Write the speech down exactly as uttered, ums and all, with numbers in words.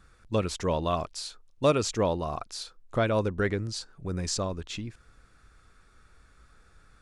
"Let us draw lots, let us draw lots," cried all the brigands when they saw the chief.